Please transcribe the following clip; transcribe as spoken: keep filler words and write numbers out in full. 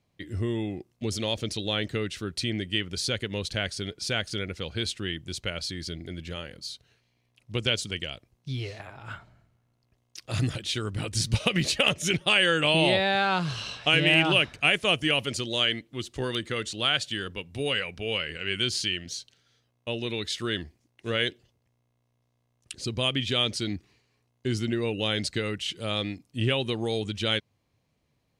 who was an offensive line coach for a team that gave the second most sacks in N F L history this past season in the Giants. But that's what they got. Yeah. I'm not sure about this Bobby Johnson hire at all. Yeah. I yeah. mean, look, I thought the offensive line was poorly coached last year, but boy, oh boy. I mean, this seems a little extreme, right? So Bobby Johnson is the new O-lines coach. Um, he held the role of the Giants